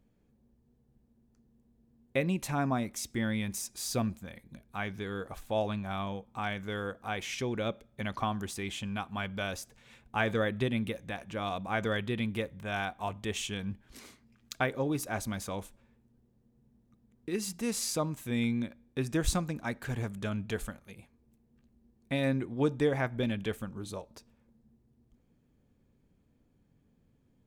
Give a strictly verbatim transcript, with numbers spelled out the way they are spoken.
Anytime I experience something, either a falling out, either I showed up in a conversation not my best, either I didn't get that job, either I didn't get that audition, I always ask myself, is this something, is there something I could have done differently? And would there have been a different result?